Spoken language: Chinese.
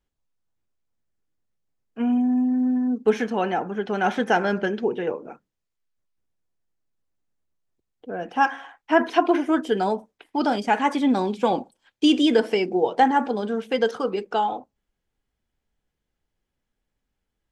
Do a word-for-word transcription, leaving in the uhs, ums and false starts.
嗯，不是鸵鸟，不是鸵鸟，是咱们本土就有的。对，它，它，它不是说只能扑腾一下，它其实能这种低低的飞过，但它不能就是飞得特别高。